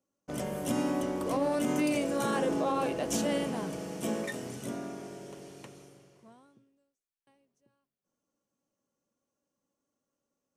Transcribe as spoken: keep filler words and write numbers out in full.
Continuare poi la cena.